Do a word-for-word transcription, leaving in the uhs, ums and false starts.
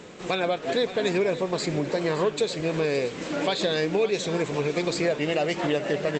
Van a haber tres planes de obra de forma simultánea en Rocha, si no me falla la memoria, según la información que tengo, si era la primera vez que hubiera tres planes